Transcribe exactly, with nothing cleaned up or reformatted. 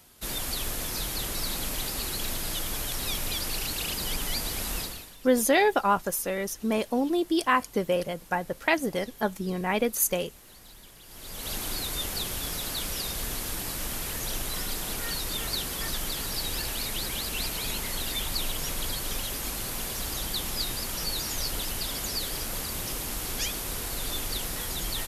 Reserve officers may only be activated by the President of the United States.